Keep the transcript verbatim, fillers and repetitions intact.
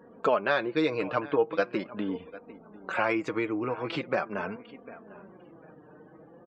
ก่อนหน้านี้ก็ยังเห็นทำตัวปกติดีใครจะไปรู้แล้วเขาคิดแบบนั้น